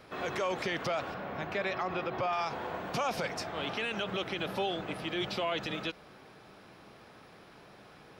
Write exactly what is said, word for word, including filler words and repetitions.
a goalkeeper and get it under the bar. Perfect. Well, you can end up looking a fool if you do try it and it just